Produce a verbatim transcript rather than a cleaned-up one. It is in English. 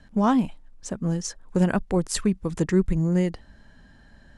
"Why?" said Mliss, with an upward sweep of the drooping lid.